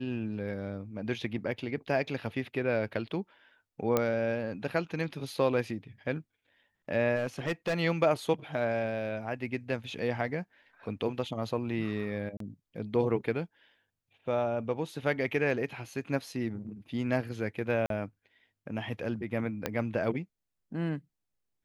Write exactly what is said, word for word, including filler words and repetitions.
آه، ما قدرتش اجيب اكل، جبت اكل خفيف كده اكلته، ودخلت نمت في الصاله يا سيدي. حلو. آه، صحيت تاني يوم بقى الصبح، آه، عادي جدا، مفيش اي حاجه. كنت قمت عشان اصلي آه، الظهر وكده. فببص فجاه كده، لقيت حسيت نفسي في نغزه كده ناحيه قلبي، جامد جامده قوي. امم.